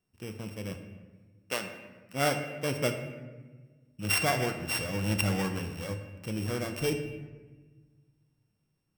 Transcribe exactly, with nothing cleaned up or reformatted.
Okay, thanks, brother. Done. Alright, thanks, guys. The Scott Horton Show, an anti-war radio show, can be heard on tape